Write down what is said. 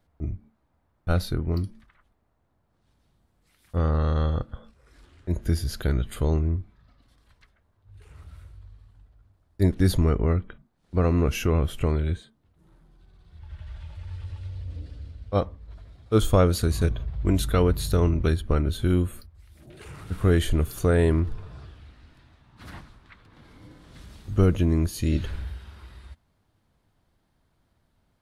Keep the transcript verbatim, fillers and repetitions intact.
Passive one. Uh, I think this is kind of trolling. I think this might work, but I'm not sure how strong it is. But those five, as I said: Windscar, Whetstone, Blazebinder's Hoof, the Creation of Flame, Burgeoning Seed.